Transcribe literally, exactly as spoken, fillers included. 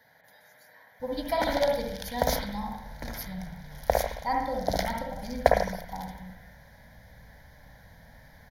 Publica libros de ficción y no ficción, tanto en formato papel como digital.